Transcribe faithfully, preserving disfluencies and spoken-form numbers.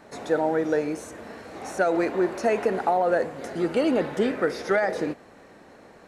Gentle release. So we, we've taken all of that. You're getting a deeper stretch. And